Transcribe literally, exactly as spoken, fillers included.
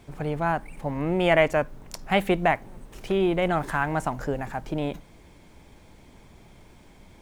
พอดีว่าผมมีอะไรจะให้ฟีดแบ็กที่ได้นอนค้างมาสองคืนนะครับที่นี้